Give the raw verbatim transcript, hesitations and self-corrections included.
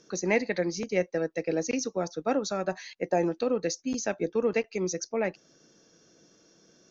Kas energiatransiidiettevõte, kelle seisukohast võib aru saada, et ainult torudest piisab ja turu tekkimiseks polegi